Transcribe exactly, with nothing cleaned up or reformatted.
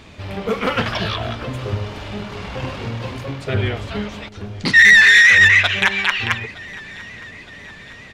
Serio.